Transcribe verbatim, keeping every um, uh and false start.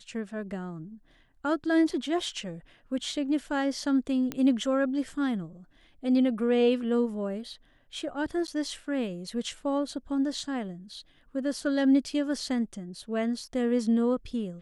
texture of her gown, outlines a gesture which signifies something inexorably final, and in a grave, low voice she utters this phrase which falls upon the silence with the solemnity of a sentence whence there is no appeal.